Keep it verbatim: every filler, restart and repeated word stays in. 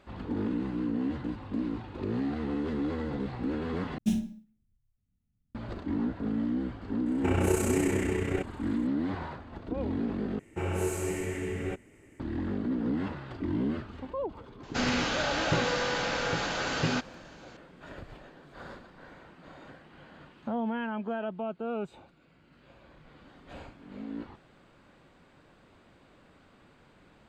Oh man, I'm glad I bought those.